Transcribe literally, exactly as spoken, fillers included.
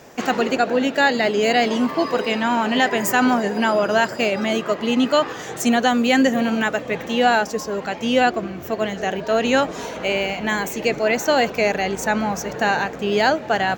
Esta política pública la lidera el INJU porque no, no la pensamos desde un abordaje médico-clínico, sino también desde una, una perspectiva socioeducativa con foco en el territorio. Eh, nada, así que por eso es que realizamos esta actividad para